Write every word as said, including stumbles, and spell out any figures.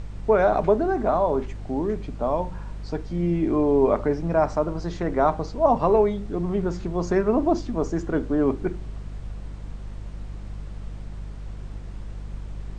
Pô, é, a banda é legal, a gente curte e tal. Só que o, a coisa engraçada é você chegar e falar assim, ó, Halloween, eu não vim pra assistir vocês, mas eu não vou assistir vocês tranquilo.